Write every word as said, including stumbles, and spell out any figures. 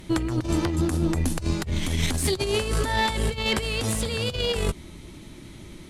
Sleep, my baby, sleep.